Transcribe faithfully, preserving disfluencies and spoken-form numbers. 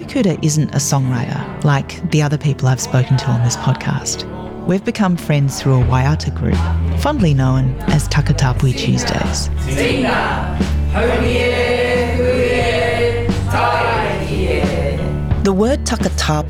Kuta isn't a songwriter like the other people I've spoken to on this podcast. We've become friends through a Waiata group, fondly known as Takatapui Tuesdays. The word Takatapui